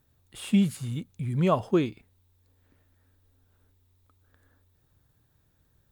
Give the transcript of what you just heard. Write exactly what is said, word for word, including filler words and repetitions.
虚极与庙会。